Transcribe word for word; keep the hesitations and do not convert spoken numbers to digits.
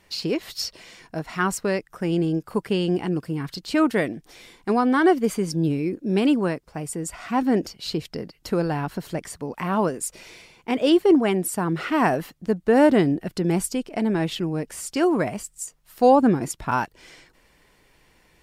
shift of housework, cleaning, cooking and looking after children. And while none of this is new, many workplaces haven't shifted to allow for flexible hours. And even when some have, the burden of domestic and emotional work still rests, for the most part,